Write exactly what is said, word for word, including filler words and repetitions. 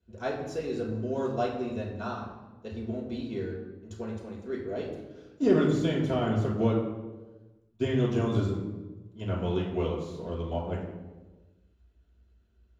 I would say is a more likely than not that he won't be here in twenty twenty-three, right? Yeah, but at the same time, it's like what Daniel Jones isn't, you know, Malik Willis or the like.